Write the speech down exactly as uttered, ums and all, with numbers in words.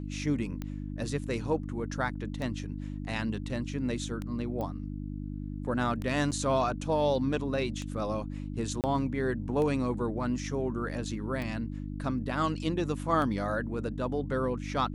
shooting as if they hoped to attract attention, and attention they certainly won. For now Dan saw a tall, middle-aged fellow, his long beard blowing over one shoulder as he ran, come down into the farmyard with a double-barreled shotgun